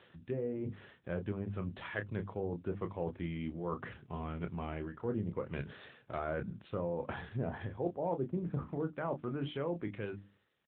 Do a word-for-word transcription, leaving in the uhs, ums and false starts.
today, uh, doing some technical difficulty work on my recording equipment. Uh, so I hope all the kinks worked out for this show, because